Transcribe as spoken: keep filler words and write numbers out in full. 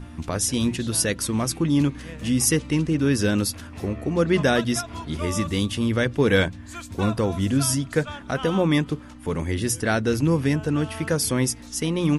um paciente do sexo masculino de setenta e dois anos com comorbidades e residente em Ivaiporã. Quanto ao vírus Zika, até o momento foram registradas noventa notificações sem nenhum